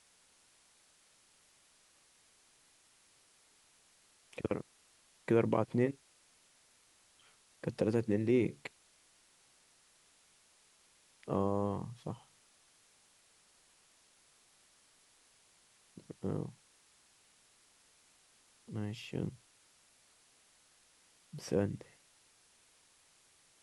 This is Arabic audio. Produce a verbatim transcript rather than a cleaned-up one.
كده كده أربعة اتنين. كانت تلاتة اتنين ليك. اه صح. اه ماشي يلا. ثانية.